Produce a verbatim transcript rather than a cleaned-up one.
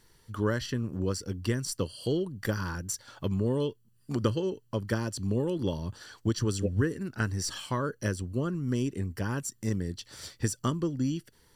Transgression was against the whole God's a moral the whole of God's moral law, which was written on his heart as one made in God's image. His unbelief